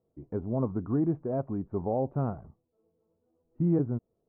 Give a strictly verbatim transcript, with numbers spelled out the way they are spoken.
as one of the greatest athletes of all time. He has